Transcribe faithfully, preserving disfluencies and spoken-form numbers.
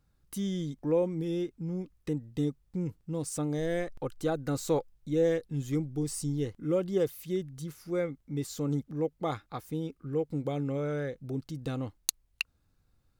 ti kulɔ me nu tɛndɛ kun nɔ sangɛ ɔtia dansɔ yɛ nzuen bosi yɛ lɔ diɛ fie di fuɛ me sɔni lɔkpa àfin lɔ kùngbà nɔ bonti danɔ.